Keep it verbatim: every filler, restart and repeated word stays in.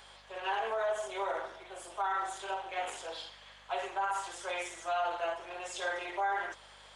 than anywhere else in Europe because the farmers stood up against it. I think that's disgrace as well, that the Minister of the Environment